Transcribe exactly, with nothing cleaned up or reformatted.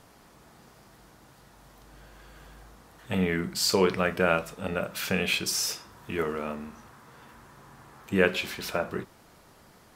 And you sew it like that, and that finishes your um, the edge of your fabric.